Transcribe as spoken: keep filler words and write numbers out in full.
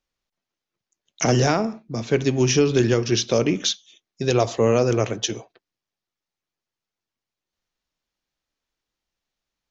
Allà va fer dibuixos de llocs històrics i de la flora de la regió.